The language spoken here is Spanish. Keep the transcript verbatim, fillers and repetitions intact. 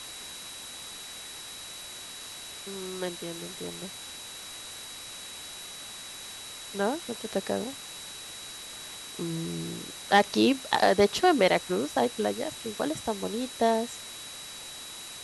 Mm, entiendo, entiendo. ¿No? ¿No te ha tocado? Mm, aquí, ah, de hecho, en Veracruz hay playas que igual están bonitas.